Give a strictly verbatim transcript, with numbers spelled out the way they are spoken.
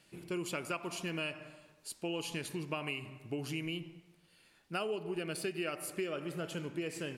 ktorú však započneme spoločne službami Božími. Na úvod budeme sedieť spievať vyznačenú pieseň